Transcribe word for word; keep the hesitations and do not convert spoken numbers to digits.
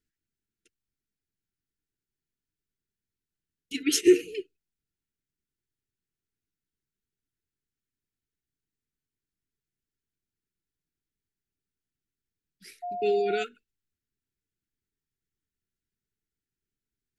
Girmiş. Doğru.